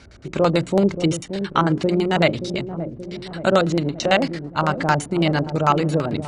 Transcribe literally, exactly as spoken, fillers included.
Prodefunktis Antonina Rejkje. Rođeni Čeh, a kasnije naturalizovani